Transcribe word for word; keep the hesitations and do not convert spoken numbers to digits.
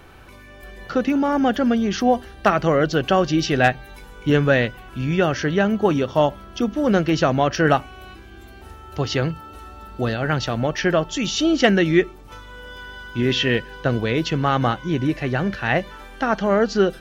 可听妈妈这么一说，大头儿子着急起来，因为鱼要是腌过以后就不能给小猫吃了。不行，我要让小猫吃到最新鲜的鱼。于是等围裙妈妈一离开阳台，大头儿子